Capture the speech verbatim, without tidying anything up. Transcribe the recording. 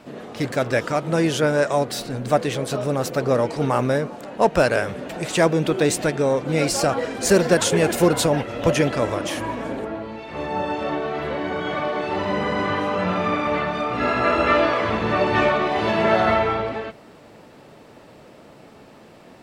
Kilka dekad, no i że od dwa tysiące dwunastego roku mamy operę. I chciałbym tutaj z tego miejsca serdecznie twórcom podziękować.